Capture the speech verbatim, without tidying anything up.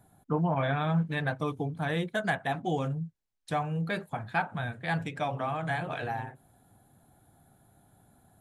Đúng rồi á, nên là tôi cũng thấy rất là đáng buồn trong cái khoảnh khắc mà cái anh phi công đó đã gọi là